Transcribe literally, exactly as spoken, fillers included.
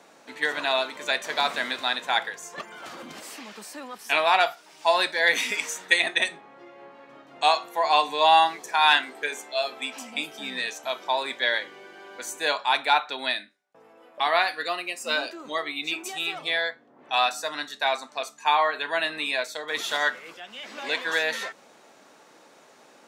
Pure vanilla because I took off their midline attackers. And a lot of Holly Berry standing up for a long time because of the tankiness of Holly Berry. But still, I got the win. Alright, we're going against a more of a unique team here. Uh, seven hundred thousand plus power. They're running the uh, Sorbet Shark, Licorice,